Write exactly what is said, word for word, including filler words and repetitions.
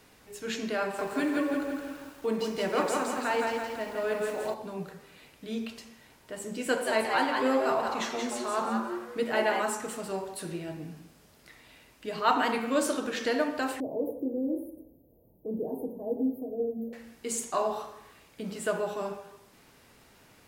Zwischen der Verkündung und der Wirksamkeit der neuen Verordnung liegt, dass in dieser Zeit alle Bürger auch die Chance haben, mit einer Maske versorgt zu werden. Wir haben eine größere Bestellung dafür aufgelöst und die erste Teillieferung ist auch in dieser Woche